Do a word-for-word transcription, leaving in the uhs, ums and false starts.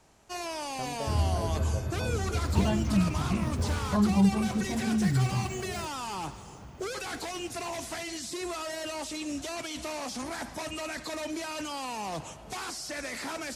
Una contraofensiva de los indómitos respondones colombianos. Pase, déjame